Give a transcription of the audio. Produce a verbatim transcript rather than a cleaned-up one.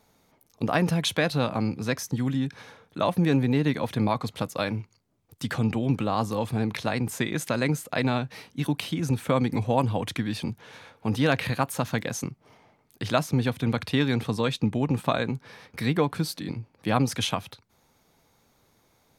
Und einen Tag später, am sechsten Juli, laufen wir in Venedig auf dem Markusplatz ein. Die Kondomblase auf meinem kleinen Zeh ist da längst einer irokesenförmigen Hornhaut gewichen und jeder Kratzer vergessen. Ich lasse mich auf den bakterienverseuchten Boden fallen. Gregor küsst ihn. Wir haben es geschafft.